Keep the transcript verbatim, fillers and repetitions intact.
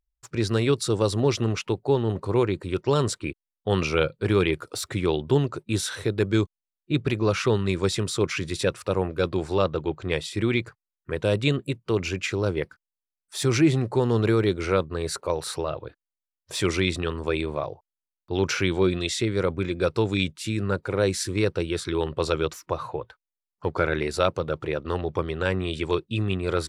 Признается возможным, что конунг Рорик Ютландский, он же Рерик Скьолдунг из Хедебю, и приглашенный в восемьсот шестьдесят втором году в Ладогу князь Рюрик — это один и тот же человек. Всю жизнь конун Рерик жадно искал славы. Всю жизнь он воевал. Лучшие воины Севера были готовы идти на край света, если он позовет в поход. У королей Запада при одном упоминании его имени разъярился